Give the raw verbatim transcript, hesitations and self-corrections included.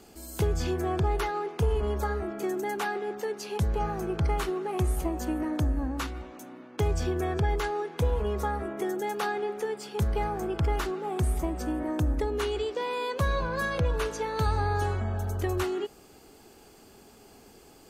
तुझे मैं मनाऊं तेरी बात मैं मानूं तुझे प्यार करूं मैं सजना तुझे मैं मनाऊं तेरी बात मैं मानूं तुझे प्यार करूं मैं सजना तू मेरी गए मान जा तू मेरी